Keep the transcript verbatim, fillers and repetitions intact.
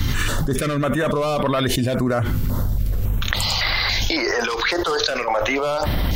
de esta normativa aprobada por la legislatura? Y el objeto de esta normativa